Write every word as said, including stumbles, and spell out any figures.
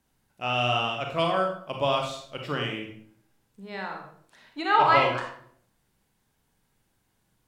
Uh, a car, a bus, a train. Yeah. You know, I...